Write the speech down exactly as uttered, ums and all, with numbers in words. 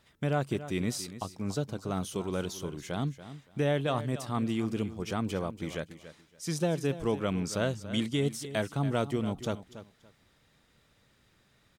Merak ettiğiniz, aklınıza takılan soruları soracağım. Değerli Ahmet Hamdi Yıldırım hocam cevaplayacak. Sizler de programımıza bilgi et erkam radyo nokta com